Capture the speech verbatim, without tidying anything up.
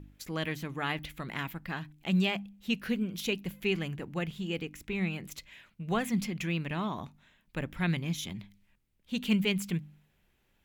letters arrived from Africa, and yet he couldn't shake the feeling that what he had experienced wasn't a dream at all, but a premonition. He convinced him